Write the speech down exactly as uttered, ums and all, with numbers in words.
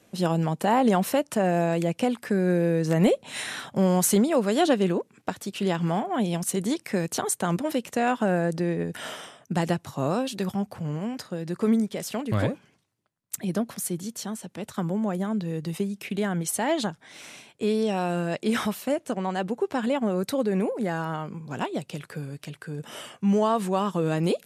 environnementale. Et en fait, euh, il y a quelques années, on s'est mis au voyage à vélo particulièrement et on s'est dit que tiens, c'était un bon vecteur euh, de, bah, d'approche, de rencontre, de communication du ouais. coup. Et donc, on s'est dit, tiens, ça peut être un bon moyen de, de véhiculer un message. Et, euh, et en fait, on en a beaucoup parlé autour de nous il y a, voilà, il y a quelques, quelques mois, voire années.